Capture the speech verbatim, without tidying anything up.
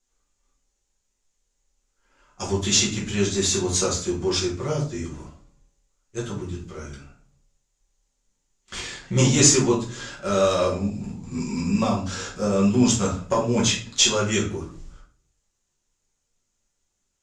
А вот ищите прежде всего Царствие Божие и правду Его, это будет правильно. И если вот э, нам э, нужно помочь человеку